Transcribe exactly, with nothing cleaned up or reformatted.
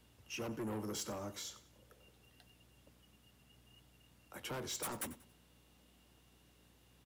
jumping over the stalks. I tried to stop him.